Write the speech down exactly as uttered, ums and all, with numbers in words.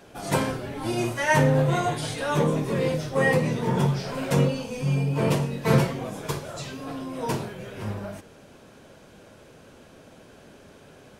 He's that bookstore bridge where you